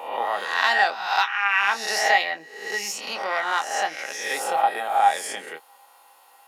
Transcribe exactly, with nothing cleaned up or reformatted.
I know. I'm just saying, these people are not centrists. They still identify as centrists.